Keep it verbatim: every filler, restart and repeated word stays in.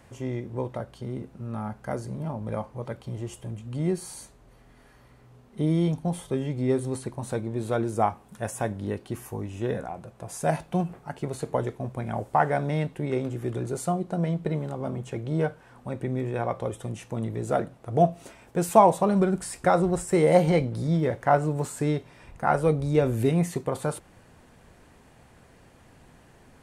De voltar aqui na casinha, ou melhor, voltar aqui em gestão de guias. E em consulta de guias você consegue visualizar essa guia que foi gerada, tá certo? Aqui você pode acompanhar o pagamento e a individualização e também imprimir novamente a guia ou imprimir os relatórios estão disponíveis ali, tá bom? Pessoal, só lembrando que se caso você erre a guia, caso você, caso a guia vence o processo